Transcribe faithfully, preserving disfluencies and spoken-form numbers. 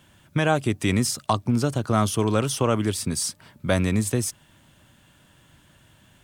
Merak ettiğiniz, aklınıza takılan soruları sorabilirsiniz. Bendeniz de